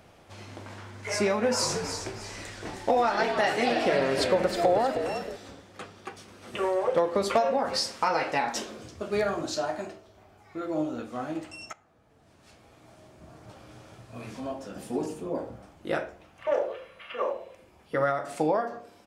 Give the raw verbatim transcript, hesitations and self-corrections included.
See, Otis? Oh, I like that indicator. Let's go to four. Door. Door close spot works. I like that. But we are on the second. We're going to the ground. Oh, you're going up to the fourth floor? Yep. Fourth floor. Here we are at four.